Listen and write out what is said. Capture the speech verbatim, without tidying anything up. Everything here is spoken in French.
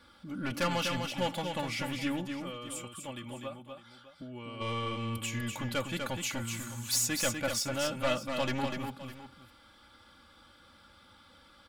Le terme, moi j'ai beaucoup entendu dans le jeu vidéo, euh, surtout dans les MOBA, où euh, tu counterpick quand tu sais qu'un personnage, bah, dans les MOBA,